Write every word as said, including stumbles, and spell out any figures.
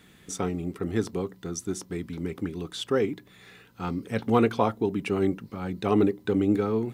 signing from his book, Does This Baby Make Me Look Straight? Um, at one o'clock, we'll be joined by Dominic Domingo.